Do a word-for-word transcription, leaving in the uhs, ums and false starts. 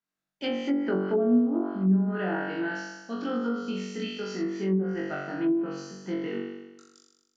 Este topónimo nombra además otros dos distritos en sendos departamentos de Perú.